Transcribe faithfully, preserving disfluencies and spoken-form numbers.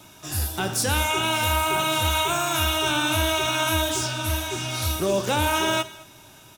Atrás, rogar.